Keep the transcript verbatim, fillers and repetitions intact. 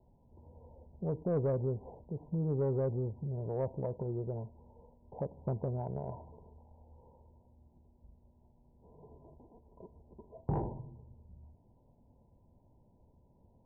With those edges, the smoother those edges, you know, the less likely you're going to catch something on there.